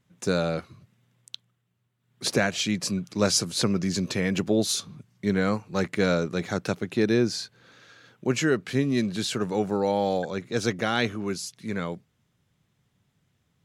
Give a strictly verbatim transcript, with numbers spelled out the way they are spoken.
uh, stat sheets and less of some of these intangibles, you know, like uh, like how tough a kid is. What's your opinion, just sort of overall, like as a guy who was, you know,